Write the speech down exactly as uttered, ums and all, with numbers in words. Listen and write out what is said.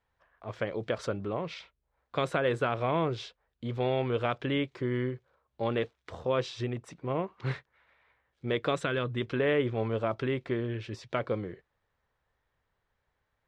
enfin aux personnes blanches. Quand ça les arrange, ils vont me rappeler qu'on est proche génétiquement. Mais quand ça leur déplaît, ils vont me rappeler que je ne suis pas comme eux.